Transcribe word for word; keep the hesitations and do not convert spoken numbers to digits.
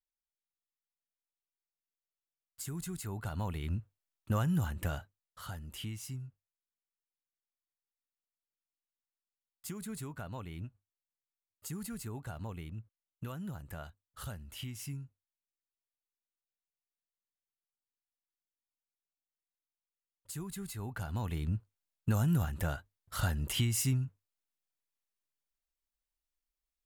九九九感冒灵，暖暖的，很贴心。九九九感冒灵，九九九感冒灵，暖暖的，很贴心。九九九感冒灵，暖暖的，很贴心。